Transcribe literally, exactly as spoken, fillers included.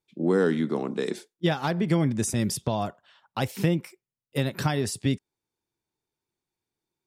Where are you going, Dave? Yeah, I'd be going to the same spot. I think, and it kind of speaks